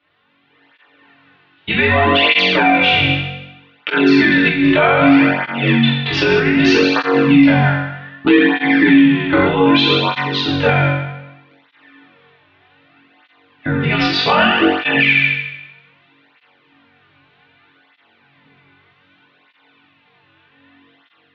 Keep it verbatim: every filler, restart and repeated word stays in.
Everything else is fine. Finish.